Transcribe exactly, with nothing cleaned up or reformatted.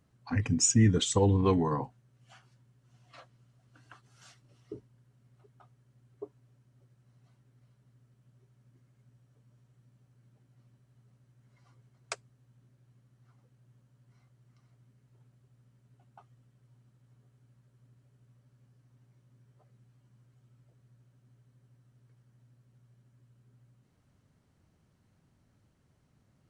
I can see the soul of the world.